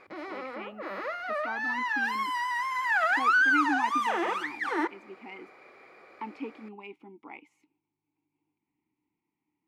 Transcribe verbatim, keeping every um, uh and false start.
like saying the Starborn Queen. So the reason why people are getting mad at that is because I'm taking away from Bryce.